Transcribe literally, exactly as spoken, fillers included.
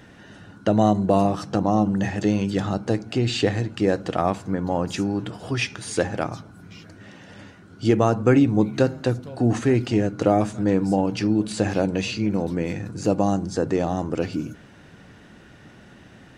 तमाम बाग, तमाम नहरें, यहाँ तक कि शहर के अतराफ़ में मौजूद खुश्क सहरा। ये बात बड़ी मुद्दत तक कूफे के अतराफ़ में मौजूद सहरा नशीनों में ज़बान ज़द आम रही।